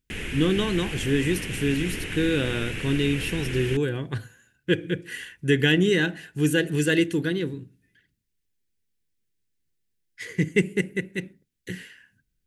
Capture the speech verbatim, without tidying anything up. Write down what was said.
Non, non, non, je veux juste, je veux juste que euh, qu'on ait une chance de jouer, hein. De gagner, hein. Vous allez, vous allez tout gagner, vous.